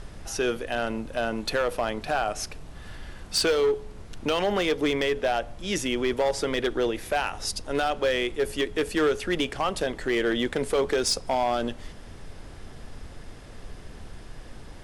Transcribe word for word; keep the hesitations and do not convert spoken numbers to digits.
massive and, and terrifying task. So not only have we made that easy, we've also made it really fast. And that way, if, you, if you're a three D content creator, you can focus on